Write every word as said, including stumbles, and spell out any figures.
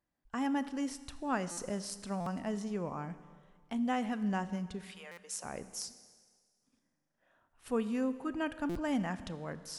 I am at least twice as strong as you are, and I have nothing to fear besides. For you could not complain afterwards,